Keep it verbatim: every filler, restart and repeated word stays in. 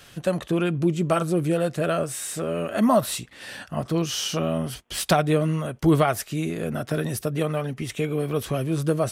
który budzi bardzo wiele teraz emocji. Otóż stadion pływacki na terenie Stadionu Olimpijskiego we Wrocławiu zdewastowano